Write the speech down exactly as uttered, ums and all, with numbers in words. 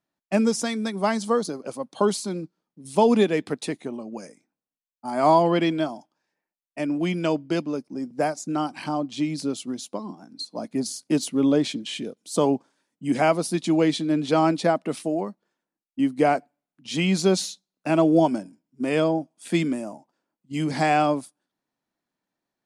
And the same thing, vice versa. If a person voted a particular way, I already know. And we know biblically that's not how Jesus responds. Like it's it's relationship. So you have a situation in John chapter four. You've got Jesus and a woman, male, female. You have